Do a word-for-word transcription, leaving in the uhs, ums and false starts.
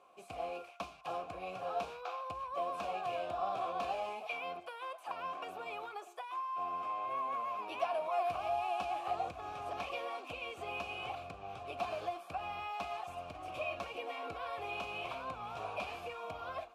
You take a breather, then take it all away. If the top is where you wanna stay, you gotta work hard to make it look easy. You gotta live fast to keep making that money. If you want